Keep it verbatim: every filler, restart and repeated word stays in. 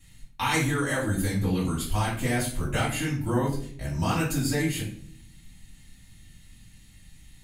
I Hear Everything delivers podcast production, growth, and monetization.